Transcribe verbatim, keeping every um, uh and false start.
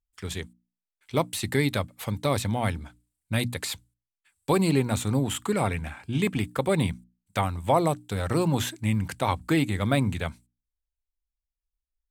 näitlusi. Lapsi köidab fantaasiamaailm. Näiteks Ponilinnas on uus külaline, Liblika poni. Ta on vallatu ja rõõmus ning tahab kõigiga mängida.